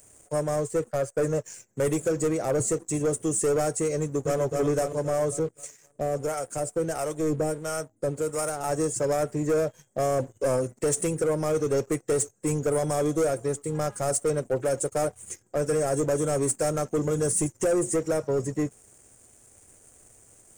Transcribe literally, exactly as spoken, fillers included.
રાખવામાં આવશે। ખાસ કરીને મેડિકલ જેવી આવશ્યક ચીજવસ્તુ સેવા છે એની દુકાનો ખોલી રાખવામાં આવશે। ખાસ કરીને આરોગ્ય વિભાગના તંત્ર દ્વારા આજે સવારથી જ ટેસ્ટિંગ કરવામાં આવ્યું હતું, રેપિડ ટેસ્ટિંગ કરવામાં આવ્યું હતું। આ ટેસ્ટિંગમાં ખાસ કરીને કોટડા ચકાર અને તેની આજુબાજુના વિસ્તારના કુલ મળીને સિત્યાવીસ જેટલા પોઝિટિવ